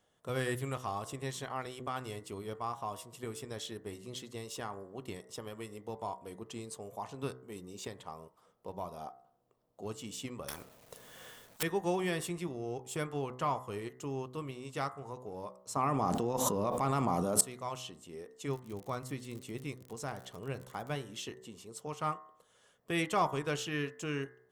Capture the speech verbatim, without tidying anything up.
各位听众好，今天是二零一八年九月八号星期六，现在是北京时间下午五点，下面为您播报美国之音从华盛顿为您现场播报的国际新闻。美国国务院星期五宣布召回驻多米尼加共和国、萨尔瓦多和巴拿马的最高使节，就有关最近决定不再承认台湾一事进行磋商。被召回的是驻